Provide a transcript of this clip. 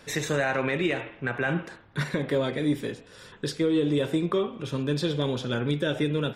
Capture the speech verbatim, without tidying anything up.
¿Es eso de aromería? ¿Una planta? ¿Qué va? ¿Qué dices? Es que hoy el día cinco los ondenses vamos a la ermita haciendo una